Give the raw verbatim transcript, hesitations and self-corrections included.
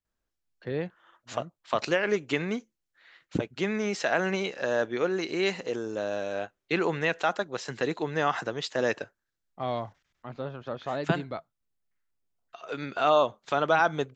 اوكي. ف... تمام. فطلع لي الجني. فالجني سألني، آه، بيقول لي ايه ال... آه، ايه الأمنية بتاعتك، بس انت ليك أمنية واحدة مش ثلاثة. اه، ما انت مش مش مش علاء الدين فانا بقى. أم- اه فانا بقى قاعد